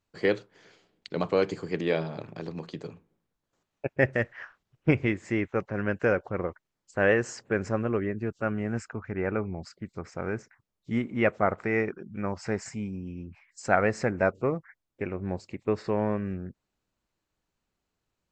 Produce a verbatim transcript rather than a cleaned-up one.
Mujer, lo más probable es que escogería a los mosquitos. Sí, totalmente de acuerdo. Sabes, pensándolo bien, yo también escogería los mosquitos, ¿sabes? Y, y aparte, no sé si sabes el dato, que los mosquitos son